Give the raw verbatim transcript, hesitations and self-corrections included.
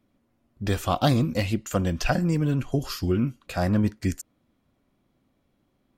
Der Verein erhebt von den teilnehmenden Hochschulen keine Mitgliedsgelder.